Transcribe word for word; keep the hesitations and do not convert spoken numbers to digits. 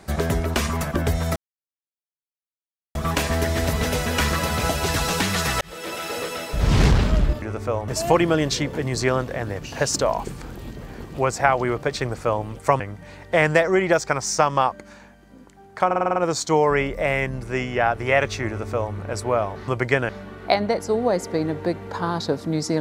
The film. There's forty million sheep in New Zealand and they're pissed off, was how we were pitching the film from, and that really does kind of sum up kind of the story and the uh, the attitude of the film as well, the beginning. And that's always been a big part of New Zealand.